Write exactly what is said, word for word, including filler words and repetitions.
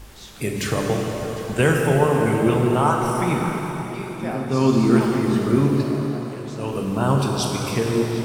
in trouble. Therefore we will not fear, even though the earth be removed, though the mountains be carried